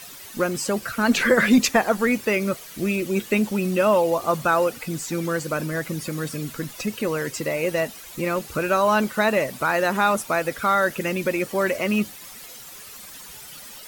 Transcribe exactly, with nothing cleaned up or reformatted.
runs so contrary to everything we, we think we know about consumers, about American consumers in particular today, that, you know, put it all on credit, buy the house, buy the car, can anybody afford any?